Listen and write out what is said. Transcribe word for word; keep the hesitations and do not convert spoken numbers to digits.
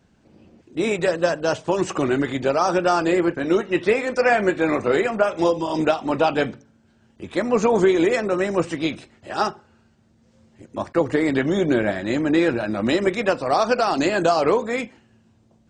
Nee, dat, dat, dat sponsje heb ik daar gedaan. Ik ben nooit niet tegen te rijden met de auto, he, omdat, omdat ik dat heb. Ik heb maar zoveel, en daarmee moest ik, ja. Ik mag toch tegen de muren rijden, he, meneer. En daarmee heb ik dat er gedaan, he, en daar ook, he.